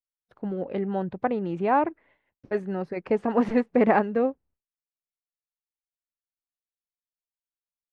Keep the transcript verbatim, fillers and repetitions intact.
como el monto para iniciar, pues no sé qué estamos esperando.